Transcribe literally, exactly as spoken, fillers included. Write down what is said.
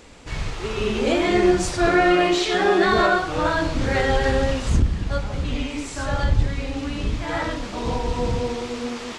The inspiration of hundreds, a piece of dream we can hold.